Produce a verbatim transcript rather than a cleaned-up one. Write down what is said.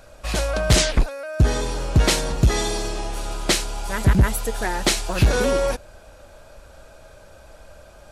Mastercraft on the beat.